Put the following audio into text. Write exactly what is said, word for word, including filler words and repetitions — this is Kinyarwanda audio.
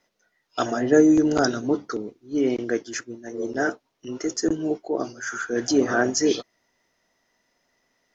Amarira y'uyu mwana muto yirengagijwe na nyina ndetse nk'uko amashusho yagiye hanze